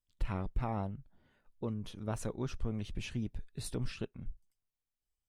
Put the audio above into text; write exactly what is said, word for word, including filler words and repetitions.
Tarpan und was er ursprünglich beschrieb, ist umstritten.